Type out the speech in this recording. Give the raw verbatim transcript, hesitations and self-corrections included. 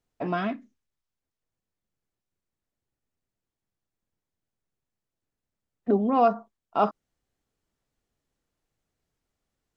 thoải mái. Đúng rồi. Ờ,